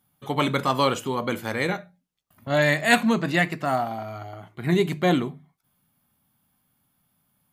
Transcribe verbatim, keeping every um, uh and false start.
Κόπα Λιμπερταδόρες του Αμπέλ Φερέιρα. Ε, έχουμε παιδιά και τα παιχνίδια κυπέλου.